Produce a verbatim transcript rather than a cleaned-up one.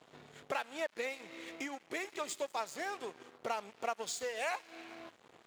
para mim é bem, e o bem que eu estou fazendo, para você é